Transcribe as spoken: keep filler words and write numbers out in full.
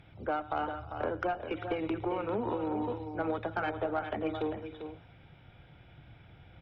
gaafa gaaffii deebii goonu namoota kanatti baasaniitu